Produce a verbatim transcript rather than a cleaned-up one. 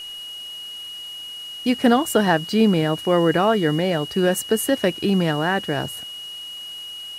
You can also have Gmail forward all your mail to a specific email address.